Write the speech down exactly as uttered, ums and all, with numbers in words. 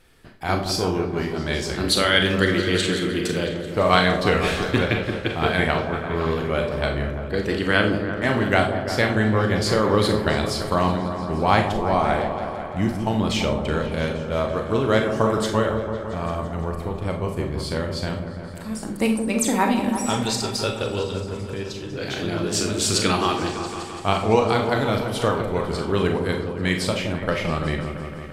Absolutely amazing. I'm sorry I didn't bring any pastries with me today. So I am too. uh, anyhow, we're, we're really glad to have you. Great, thank you for having me. And we've got Sam Greenberg and Sarah Rosenkrantz from the Y to Y Youth Homeless Shelter, at, uh, really right at Harvard Square. Um, and we're thrilled to have both of you, Sarah, Sam. Awesome. Thanks, thanks for having us. I'm just upset that Will didn't bring pastries, actually. Yeah, I know, this is, this is going to haunt me. Uh, well, I'm, I'm going to start with what, because it really it made such an impression on me.